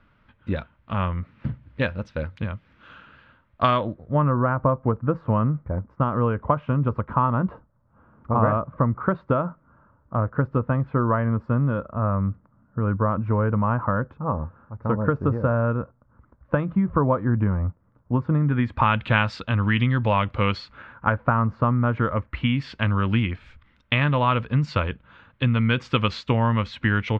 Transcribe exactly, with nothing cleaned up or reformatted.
Yeah. Um. Yeah, that's fair. Yeah. Uh, want to wrap up with this one. Okay. It's not really a question, just a comment. Okay. Uh, from Krista. Uh, Krista, thanks for writing this in. It um, really brought joy to my heart. Oh, I can't so Krista said, "Thank you for what you're doing. Listening to these podcasts and reading your blog posts, I found some measure of peace and relief and a lot of insight in the midst of a storm of spiritual